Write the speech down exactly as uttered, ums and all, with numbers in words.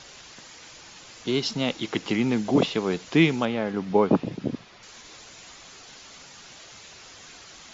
Песня Екатерины Гусевой «Ты моя любовь».